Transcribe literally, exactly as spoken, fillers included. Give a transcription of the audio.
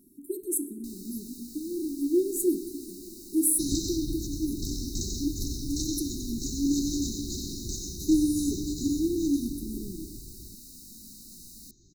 พุทธศักราชหนึ่งพันเก้าร้อยยี่สิบอุตสาหกรรมการผลิตอาหารและการจัดการภายในที่เริ่มมี